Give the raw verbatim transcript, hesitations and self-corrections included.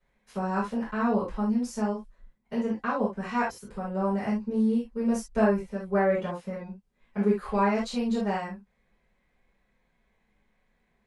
For half an hour upon himself, and an hour perhaps upon Lorna and me, we must both have wearied of him, and require change of air.